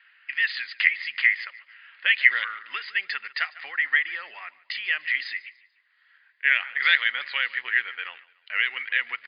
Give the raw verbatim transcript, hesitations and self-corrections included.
This is Casey Kasem. Thank you right. for listening to the Top forty Radio on T M G C. Yeah, exactly. And that's why people hear that they don't. I mean, when and with